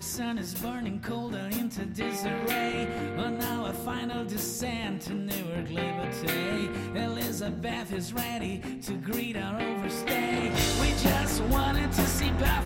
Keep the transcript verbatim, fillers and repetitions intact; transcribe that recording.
The sun is burning colder into disarray. Well, now a final descent to Newark Liberty. Elizabeth is ready to greet our overstay. We just wanted to see Buffy.